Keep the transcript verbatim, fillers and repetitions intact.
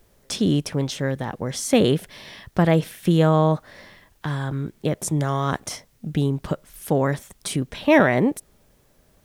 T to ensure that we're safe, but I feel um, it's not being put forth to parents